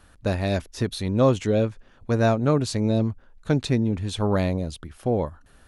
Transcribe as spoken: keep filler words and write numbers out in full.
The half-tipsy Nozdrev, without noticing them, continued his harangue as before.